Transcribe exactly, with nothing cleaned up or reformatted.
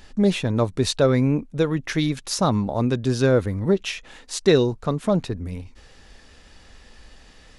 mission of bestowing the retrieved sum on the deserving rich still confronted me.